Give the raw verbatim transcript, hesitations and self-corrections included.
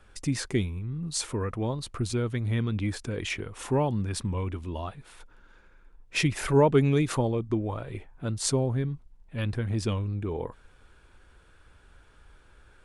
schemes for at once preserving him and Eustacia from this mode of life, she throbbingly followed the way, and saw him enter his own door.